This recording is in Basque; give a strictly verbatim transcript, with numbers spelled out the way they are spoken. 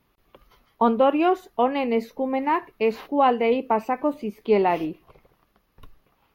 Ondorioz, honen eskumenak eskualdeei pasako zizkielarik.